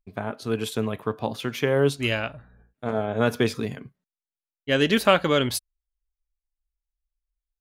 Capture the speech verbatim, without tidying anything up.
that. So they're just in like repulsor chairs. Yeah. Uh, and that's basically him. Yeah, they do talk about him